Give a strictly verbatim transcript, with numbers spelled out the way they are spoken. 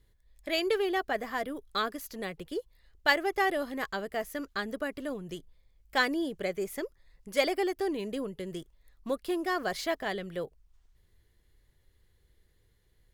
రెండువేల పదహారు ఆగస్టు నాటికి పర్వతారోహణ అవకాశం అందుబాటులో ఉంది, కానీ ఈ ప్రదేశం జలగలతో నిండి ఉంటుంది, ముఖ్యంగా వర్షాకాలంలో.